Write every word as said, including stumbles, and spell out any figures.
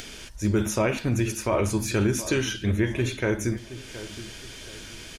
Sie bezeichnen sich zwar als sozialistisch, in Wirklichkeit sind